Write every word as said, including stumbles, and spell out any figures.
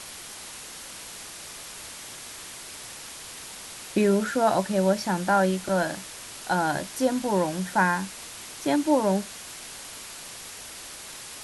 比如说，OK，我想到一个，呃，坚不容发，坚不容